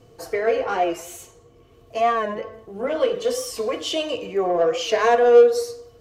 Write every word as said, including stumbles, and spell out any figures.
raspberry ice, and really just switching your shadows